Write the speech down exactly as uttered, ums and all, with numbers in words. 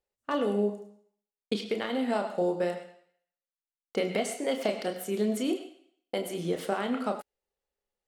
Hallo, ich bin eine Hörprobe. Den besten Effekt erzielen Sie, wenn Sie hierfür einen Kopf